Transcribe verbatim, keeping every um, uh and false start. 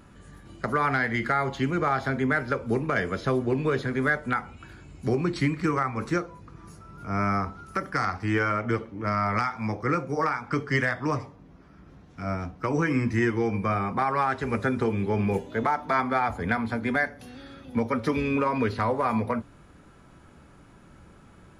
Cặp loa này thì cao chín mươi ba xăng ti mét, rộng bốn mươi bảy và sâu bốn mươi xăng ti mét, nặng bốn mươi chín ki lô gam một chiếc. À, tất cả thì được à, lạng một cái lớp gỗ lạng cực kỳ đẹp luôn. À, cấu hình thì gồm à, ba loa trên một thân thùng, gồm một cái bát ba mươi ba phẩy năm xăng ti mét, một con trung loa mười sáu và một con